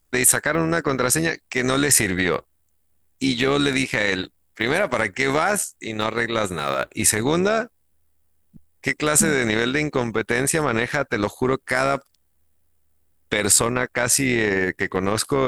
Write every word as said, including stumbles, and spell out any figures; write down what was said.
le sacaron una contraseña que no le sirvió. Y yo le dije a él, primera, ¿para qué vas y no arreglas nada? Y segunda, ¿qué clase de nivel de incompetencia maneja? Te lo juro, cada persona casi eh, que conozco